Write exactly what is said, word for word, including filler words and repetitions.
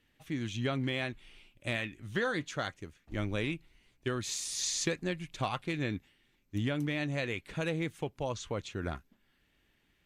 There's a young man and very attractive young lady. They were sitting there talking, and the young man had a Cudahy football sweatshirt on.